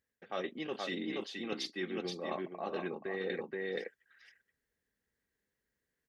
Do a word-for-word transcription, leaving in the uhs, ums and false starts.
はい、命、はい、命、命っていう部分があるので、